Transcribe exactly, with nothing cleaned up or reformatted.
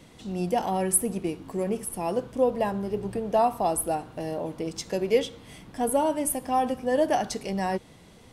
Mide ağrısı gibi kronik sağlık problemleri bugün daha fazla ortaya çıkabilir. Kaza ve sakarlıklara da açık enerji